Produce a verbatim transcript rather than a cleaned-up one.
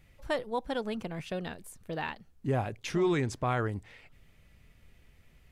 Put, we'll put a link in our show notes for that. Yeah, truly inspiring.